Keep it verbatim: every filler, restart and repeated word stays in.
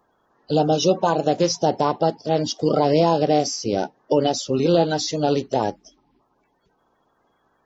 La major part d'aquesta etapa transcorregué a Grècia, on assolí la nacionalitat.